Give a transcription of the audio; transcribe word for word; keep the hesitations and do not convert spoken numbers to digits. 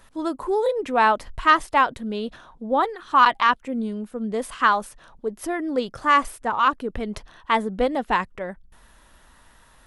Will the cooling draught passed out to me one hot afternoon from this house would certainly class the occupant as a benefactor.